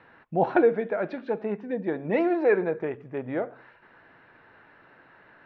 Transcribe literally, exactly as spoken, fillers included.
muhalefeti açıkça tehdit ediyor. Ne üzerine tehdit ediyor?